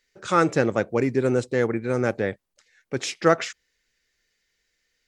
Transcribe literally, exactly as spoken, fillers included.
content of like what he did on this day, what he did on that day, but structure